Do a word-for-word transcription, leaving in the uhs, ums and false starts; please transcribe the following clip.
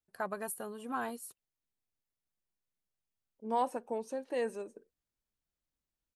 acaba gastando demais. Nossa, com certeza.